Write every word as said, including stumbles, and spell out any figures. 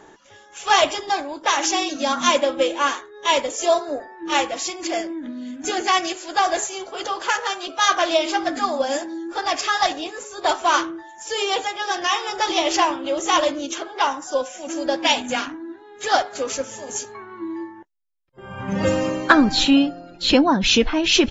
父爱真的如大山一样，爱的伟岸，爱的消暮，爱的深沉。静下你浮躁的心，回头看看你爸爸脸上的皱纹和那插了银丝的发，岁月在这个男人的脸上留下了你成长所付出的代价，这就是父亲。奥区全网实拍视频